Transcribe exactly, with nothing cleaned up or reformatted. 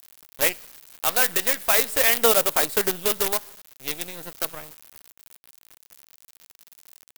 Right. अगर digit five से and हो रहा तो फाइव से डिविजिबल तो हुआ, ये भी नहीं हो सकता प्राइम।